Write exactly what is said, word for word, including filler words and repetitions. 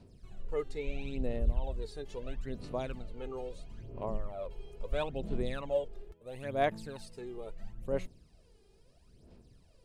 protein and all of the essential nutrients, vitamins, minerals are uh, available to the animal. They have access to uh, fresh